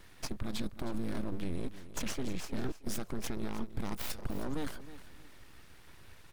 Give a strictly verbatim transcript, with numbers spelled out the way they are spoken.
Podziatowie robili, cieszyli się z zakończenia prac polowych.